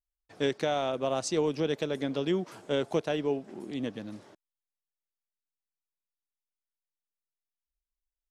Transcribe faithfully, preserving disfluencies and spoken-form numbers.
کە بەڕاستی ئەوە جۆرێکە لە گەندەڵی و کۆتایی بە ئینە بێنن.